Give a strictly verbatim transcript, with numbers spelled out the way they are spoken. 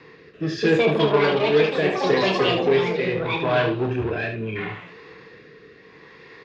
This circle provides direct access to the west end of Via Woodhill Avenue.